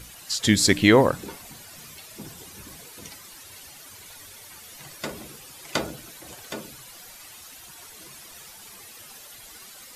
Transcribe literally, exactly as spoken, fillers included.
It's too secure.